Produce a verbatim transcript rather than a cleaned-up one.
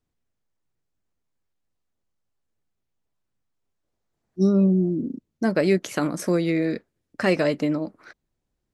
うん。なんか、ゆうきさんはそういう海外での